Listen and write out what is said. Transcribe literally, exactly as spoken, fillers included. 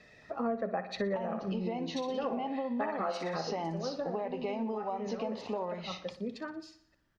are the bacteria and that eventually men will nourish your sense, where the game will once again flourish. Mutans,